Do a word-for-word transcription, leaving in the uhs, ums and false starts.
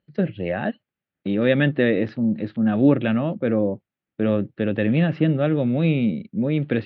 ¿Esto es real? Y obviamente es un es una burla, ¿no? Pero pero pero termina siendo algo muy muy impresionante.